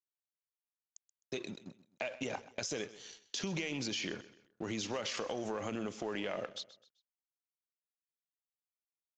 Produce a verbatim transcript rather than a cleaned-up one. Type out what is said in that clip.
Yeah, I said it. Two games this year where he's rushed for over one hundred forty yards.